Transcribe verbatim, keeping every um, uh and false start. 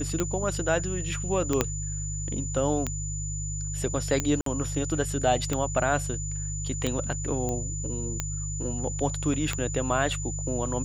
conhecido como a cidade do disco voador. Então, você consegue ir no, no centro da cidade, tem uma praça que tem a- o- um, um ponto turístico, né, temático, com o nome